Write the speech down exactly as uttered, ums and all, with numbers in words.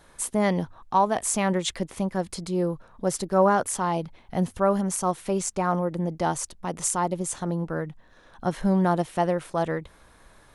Then, all that Sandridge could think of to do was to go outside and throw himself face downward in the dust by the side of his hummingbird, of whom not a feather fluttered.